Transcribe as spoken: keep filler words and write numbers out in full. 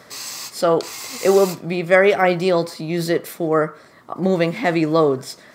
So it will be very ideal to use it for moving heavy loads.